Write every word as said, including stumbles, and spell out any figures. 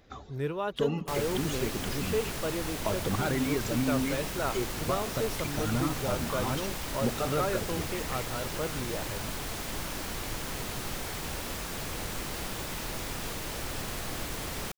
निर्वाचन आयोग ने विशेष पर्यवेक्षक तुम्हारे लिए का फैसला चुनाव से संबंधित जानकारियों और शिकायतों के आधार पर लिया है।